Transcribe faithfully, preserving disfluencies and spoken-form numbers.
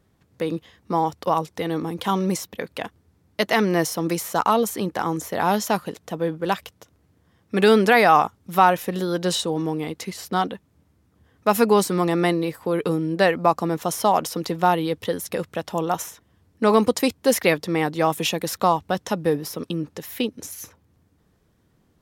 mat och allt det nu man kan missbruka. Ett ämne som vissa alls inte anser är särskilt tabubelagt. Men då undrar jag, varför lider så många i tystnad? Varför går så många människor under bakom en fasad som till varje pris ska upprätthållas? Någon på Twitter skrev till mig att jag försöker skapa ett tabu som inte finns.